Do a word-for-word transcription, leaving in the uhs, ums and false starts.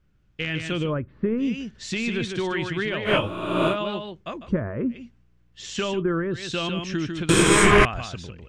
And, and so they're like, see? See, see the, the story's, story's real. real. Well, okay. So there is some truth to the story, possibly.